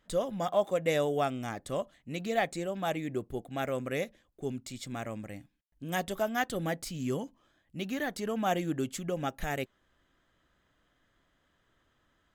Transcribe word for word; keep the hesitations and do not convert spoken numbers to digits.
To ma ok odewo wang' ng'ato nigi ratiro mar yudo pok maromre kuom tich maromre. Ng'ato ka ng'ato matiyo nigi ratiro mar yudo chudo makare.